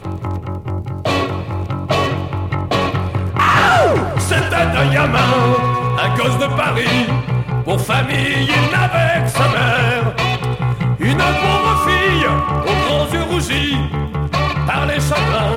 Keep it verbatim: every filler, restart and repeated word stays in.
C'était un gamin, un gosse de Paris. Pour famille, il n'avait que sa mère. Une pauvre fille aux grands yeux rougis par les chagrins